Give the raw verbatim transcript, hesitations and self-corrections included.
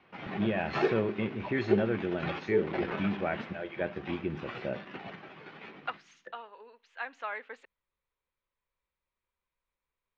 Yeah, so it, here's another dilemma too. With beeswax now, you got the vegans upset. Oh, s- oh, oops. I'm sorry for